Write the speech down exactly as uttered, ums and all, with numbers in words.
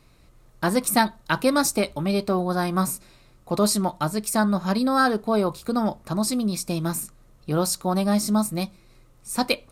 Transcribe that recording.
あずきさん、明けましておめでとうございます。今年もあずきさんの張りのある声を聞くのも楽しみにしています。よろしくお願いしますね。さて、